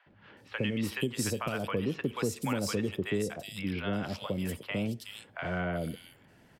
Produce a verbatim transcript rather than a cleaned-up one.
C'est un hémicyde qui s'est fait par la police. Cette fois-ci, moi, la police était des gens afro-américains. Euh,